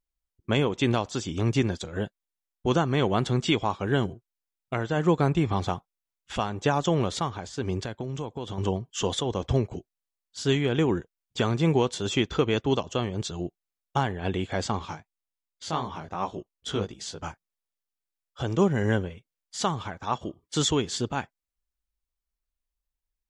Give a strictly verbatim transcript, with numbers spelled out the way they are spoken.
没有尽到自己应尽的责任，不但没有完成计划和任务，而在若干地方上反加重了上海市民在工作过程中所受的痛苦。十一月六日，蒋经国辞去特别督导专员职务，黯然离开上海，上海打虎彻底失败。很多人认为上海打虎之所以失败，